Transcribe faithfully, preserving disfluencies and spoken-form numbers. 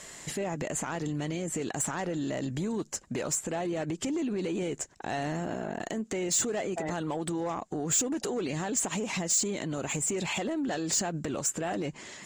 ارتفاع بأسعار المنازل، أسعار البيوت بأستراليا بكل الولايات. آه، أنت شو رأيك بهالموضوع وشو بتقولي؟ هل صحيح هالشي أنه رح يصير حلم للشاب الأسترالي